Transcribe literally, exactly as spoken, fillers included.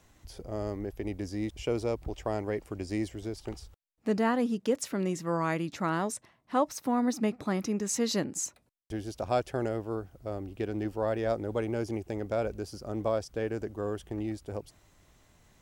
Um, if any disease shows up, we'll try and rate for disease resistance. The data he gets from these variety trials helps farmers make planting decisions. There's just a high turnover. Um, you get a new variety out, nobody knows anything about it. This is unbiased data that growers can use to help